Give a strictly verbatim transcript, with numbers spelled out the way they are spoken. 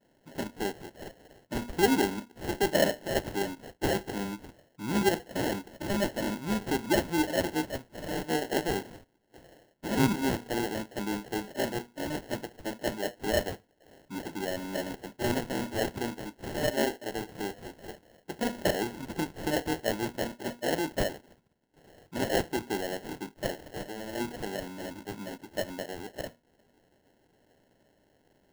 including